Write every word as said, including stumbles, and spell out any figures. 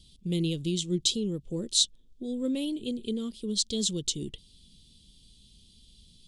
Many of these routine reports will remain in innocuous desuetude.